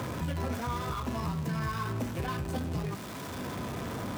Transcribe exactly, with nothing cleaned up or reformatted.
คิดทำหน้าปากหน้ารักฉันต้อง